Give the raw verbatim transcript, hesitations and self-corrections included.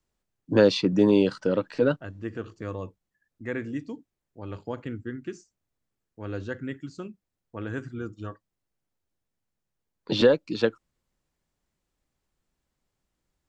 ماشي، اديني اختيارات كده. اديك اختيارات: جاريد ليتو، ولا خواكين فينكس، ولا جاك نيكلسون، ولا هيث ليدجر. جاك جاك